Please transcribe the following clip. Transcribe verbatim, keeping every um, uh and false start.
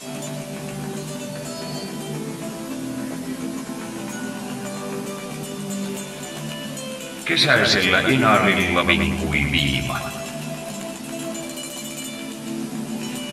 Kesäisellä Inarilla vinkui viima.